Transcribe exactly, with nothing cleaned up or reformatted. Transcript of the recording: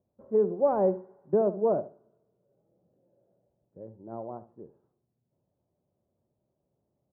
his wife does what? Okay, now watch this.